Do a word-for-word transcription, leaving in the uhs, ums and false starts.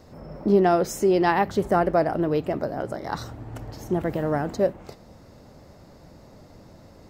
you know, see. And I actually thought about it on the weekend, but I was like, ah, just never get around to it.